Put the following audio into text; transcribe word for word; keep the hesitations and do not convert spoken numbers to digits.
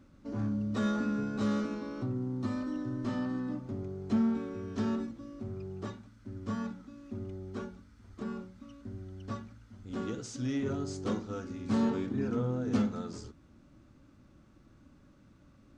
Если я стал ходить, выбирая нас